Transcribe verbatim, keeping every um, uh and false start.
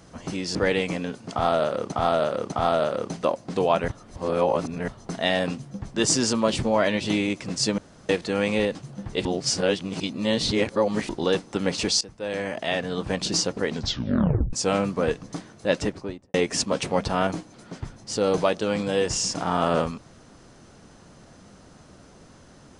He's writing in uh, uh, uh, the, the water, and this is a much more energy consuming way of doing it. It will sudden heatness, you have to let the mixture sit there and it'll eventually separate into its own, but that typically takes much more time. So by doing this, um,